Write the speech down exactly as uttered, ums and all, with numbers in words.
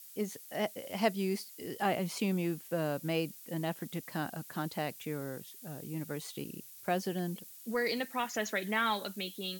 Is uh, have you s I assume you've, uh, made an effort to co uh, contact your s uh, university president? We're in the process right now of making